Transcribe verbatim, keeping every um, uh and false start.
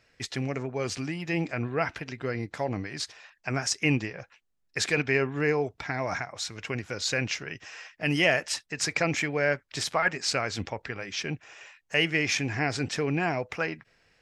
is to one of the world's leading and rapidly growing economies, and that's India. It's going to be a real powerhouse of the twenty-first century. And yet it's a country where, despite its size and population, aviation has until now played